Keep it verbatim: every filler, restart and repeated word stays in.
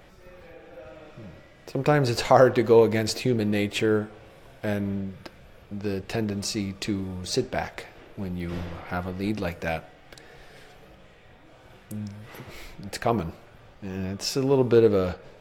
Sometimes it's hard to go against human nature and the tendency to sit back when you have a lead like that. It's coming. And it's a little bit of a